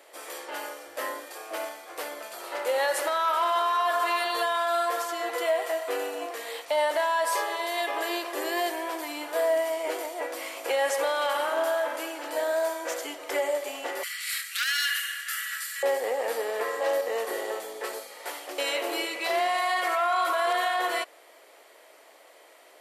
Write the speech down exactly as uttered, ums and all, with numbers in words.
Yes, my heart belongs today, and I simply couldn't leave it. Yes, my heart belongs today. If you get